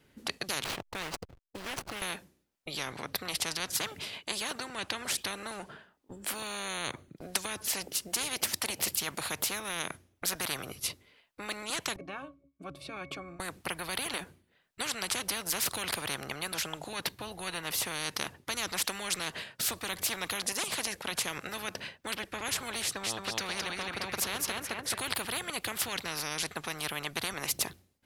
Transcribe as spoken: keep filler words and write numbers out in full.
Дальше, то есть, если я вот, мне сейчас двадцать семь, и я думаю о том, что, ну, в двадцать девять, в тридцать я бы хотела забеременеть. Мне тогда, вот все, о чем мы проговорили, нужно начать делать за сколько времени? Мне нужен год, полгода на все это. Понятно, что можно суперактивно каждый день ходить к врачам, но вот, может быть, по вашему личному опыту или по опыту пациента, сколько времени комфортно заложить на планирование беременности?